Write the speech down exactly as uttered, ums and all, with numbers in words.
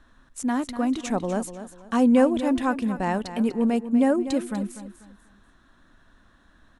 It's not going to trouble us. I know what I'm talking about, and it will make no difference.